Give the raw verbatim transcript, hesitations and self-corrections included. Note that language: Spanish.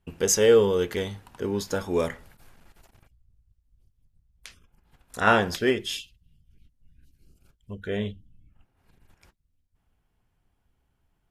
¿P C o de qué te gusta jugar? Ah, en Switch. Ok.